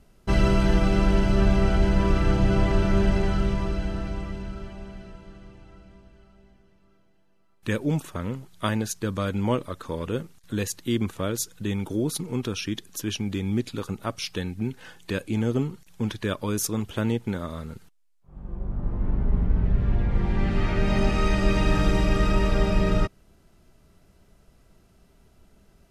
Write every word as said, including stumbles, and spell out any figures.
Der Umfang eines der beiden Mollakkorde lässt ebenfalls den großen Unterschied zwischen den mittleren Abständen der inneren und der äußeren Planeten erahnen.